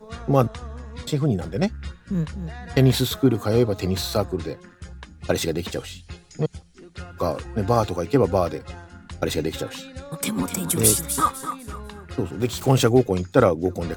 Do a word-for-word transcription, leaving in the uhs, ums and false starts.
まあシェフになんでね、うんうん、テニススクール通えばテニスサークルで彼氏ができちゃうし、ね、かねバーとか行けばバーで彼氏ができちゃうし、モテモテ女子だ。そうそうで既婚者合コン行ったら合コンで